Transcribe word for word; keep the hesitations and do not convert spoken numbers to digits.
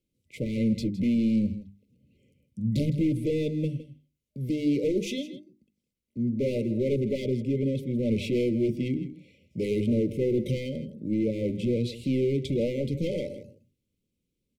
trying to be deeper than the ocean. But whatever God has given us, we want to share it with you. There is no protocol. We are just here to all to call.